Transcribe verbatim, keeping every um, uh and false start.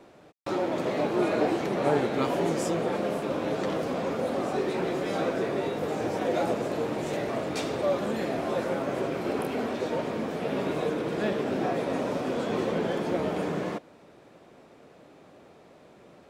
Ah, le plafond ici.